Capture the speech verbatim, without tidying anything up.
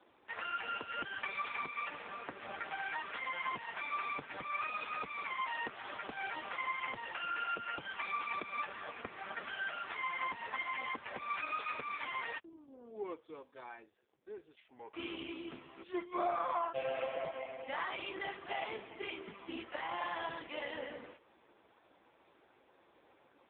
What's up, guys? This is Schmuck. Deine Welt sind die Berge.